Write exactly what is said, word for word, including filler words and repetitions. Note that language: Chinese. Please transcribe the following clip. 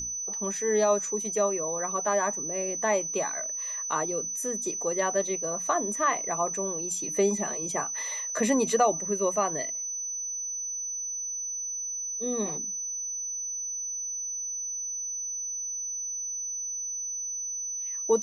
同事要出去郊游，然后大家准备带点儿啊，有自己国家的这个饭菜，然后中午一起分享一下。可是你知道我不会做饭的。嗯，我